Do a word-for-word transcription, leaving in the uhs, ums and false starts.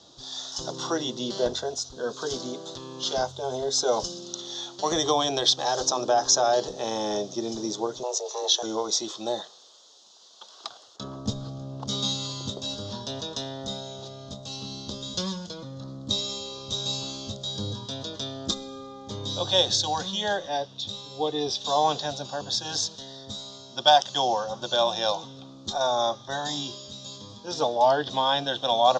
a pretty deep entrance, or a pretty deep shaft down here. So we're going to go in, there's some adits on the back side, and get into these workings and kind of show you what we see from there. Okay, so we're here at what is, for all intents and purposes, the back door of the Bell Hill. Uh, very, this is a large mine. There's been a lot of